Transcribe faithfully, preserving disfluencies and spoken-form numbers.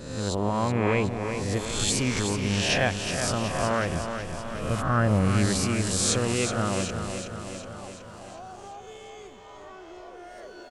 It was a long wait, as if procedure were being checked at some authority. But finally, he received a surly acknowledgement.